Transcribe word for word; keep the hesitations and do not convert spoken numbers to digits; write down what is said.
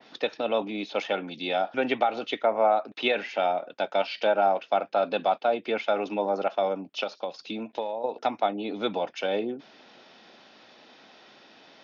w technologii social media. Będzie bardzo ciekawa pierwsza taka szczera, otwarta debata i pierwsza rozmowa z Rafałem Trzaskowskim po kampanii wyborczej.